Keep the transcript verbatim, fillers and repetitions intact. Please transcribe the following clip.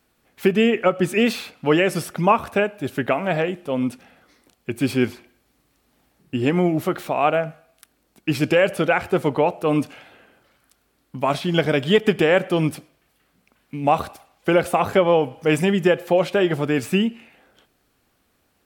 für dich etwas ist, was Jesus gemacht hat in der Vergangenheit und jetzt ist er in den Himmel hochgefahren, ist er der zur Rechten von Gott und wahrscheinlich regiert er dort und macht vielleicht Sachen, die, ich weiß nicht, wie die Vorstellungen von dir sind.